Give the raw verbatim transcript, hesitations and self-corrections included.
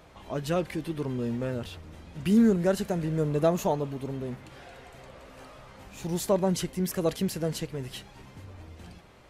Acayip kötü durumdayım beyler. Bilmiyorum, gerçekten bilmiyorum neden şu anda bu durumdayım. Şu Ruslardan çektiğimiz kadar kimseden çekmedik.